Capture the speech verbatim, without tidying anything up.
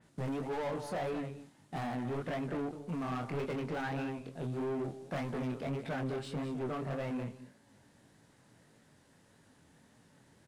When you go outside and you're trying to uh, create any client, you trying to make any transaction, you don't have any